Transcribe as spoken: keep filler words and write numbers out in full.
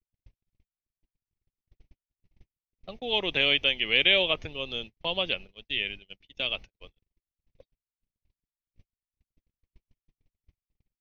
한국어로 되어 있다는 게 외래어 같은 거는 포함하지 않는 거지? 예를 들면 피자 같은 거는.